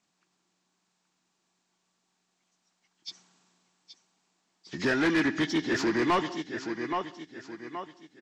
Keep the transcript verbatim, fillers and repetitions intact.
Again, let me repeat it. If we do not, if we do not, if we do not,